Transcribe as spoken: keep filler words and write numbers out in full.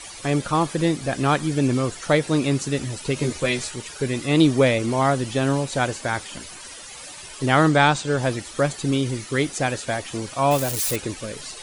I am confident that not even the most trifling incident has taken place which could in any way mar the general satisfaction. And our ambassador has expressed to me his great satisfaction with all that has taken place.